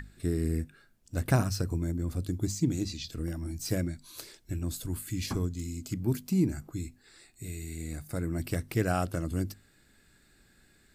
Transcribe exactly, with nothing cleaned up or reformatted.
che da casa, come abbiamo fatto in questi mesi, ci troviamo insieme nel nostro ufficio di Tiburtina, qui eh, a fare una chiacchierata, naturalmente